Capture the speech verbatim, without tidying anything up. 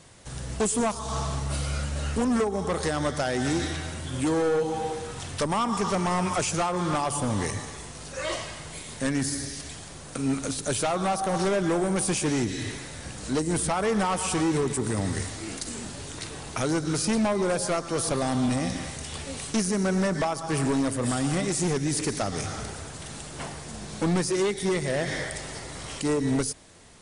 उस वक्त उन लोगों पर क़यामत आएगी जो तमाम के तमाम अशरारुन नास होंगे, यानी अशरारुन नास का मतलब है लोगों में से शरीर, लेकिन सारे नास शरीर हो चुके होंगे। हज़रत मसीह मौऊद अलैहिस्सलातु वस्सलाम ने इस ज़िम्मन में बाज़ पेशगोइयाँ फरमाई हैं इसी हदीस के ताबे। उनमें से एक ये है कि